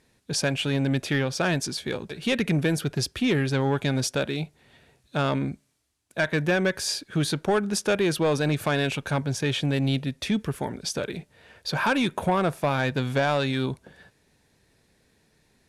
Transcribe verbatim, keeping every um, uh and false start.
essentially in the material sciences field. He had to convince with his peers that were working on the study, um, academics who supported the study, as well as any financial compensation they needed to perform the study. So how do you quantify the value